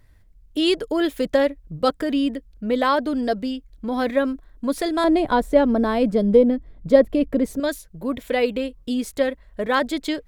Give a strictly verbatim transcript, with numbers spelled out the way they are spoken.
ईद उल फितर, बकरईद, मिलाद उन नबी, मुहर्रम मुसलमानें आसेआ मनाए जंदे न, जद् के क्रिसमस, गुड फ्राइडे, ईस्टर राज्य च